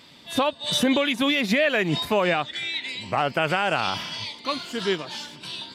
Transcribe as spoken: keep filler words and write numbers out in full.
Co symbolizuje zieleń twoja? Baltazara. Skąd przybywasz?